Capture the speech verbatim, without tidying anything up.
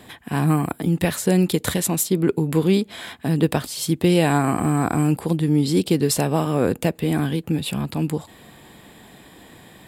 à un, une personne qui est très sensible au bruit euh, de participer à un, à un cours de musique et de savoir euh, taper un rythme sur un tambour.